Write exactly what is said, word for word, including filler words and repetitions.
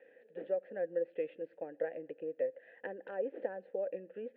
The Digoxin administration is contraindicated. And I stands for increased